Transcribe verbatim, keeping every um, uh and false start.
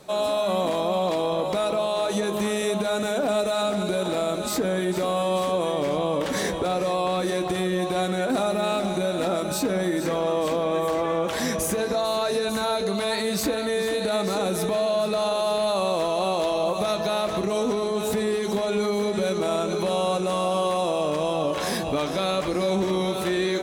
برای دیدن حرم دلم شیدا، برای دیدن حرم دلم شیدا. صدای نغمه ای شنیدم از بالا و قبره فی قلوب من بالا، و قبره فی